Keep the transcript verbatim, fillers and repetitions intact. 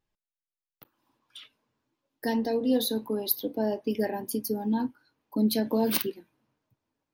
Kantauri osoko estropadatik garrantzitsuenak Kontxakoak dira.